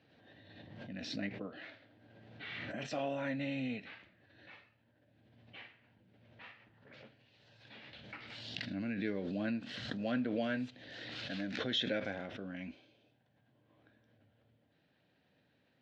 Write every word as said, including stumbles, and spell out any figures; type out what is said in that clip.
and a sniper. That's all I need. And I'm going to do a one, one to one and then push it up a half a ring.